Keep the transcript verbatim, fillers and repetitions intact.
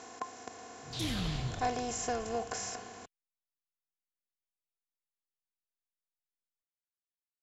Алиса Вокс.